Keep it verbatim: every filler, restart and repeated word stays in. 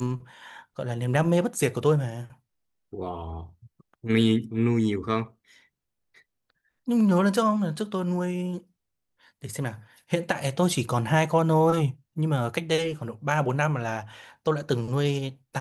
gọi là niềm đam mê bất diệt của tôi mà. Wow. Nuôi, nuôi nhiều không? Nhưng nhớ lần trước không, lần trước tôi nuôi, để xem nào, hiện tại tôi chỉ còn hai con thôi, nhưng mà cách đây khoảng độ ba bốn năm là tôi đã từng nuôi